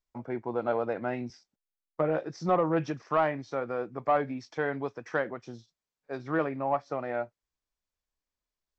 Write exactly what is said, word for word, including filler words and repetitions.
some people that know what that means. But it's not a rigid frame, so the, the bogies turn with the track, which is, is really nice on our